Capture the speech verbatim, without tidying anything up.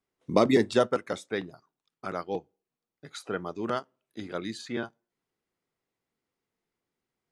Va viatjar per Castella, Aragó, Extremadura i Galícia.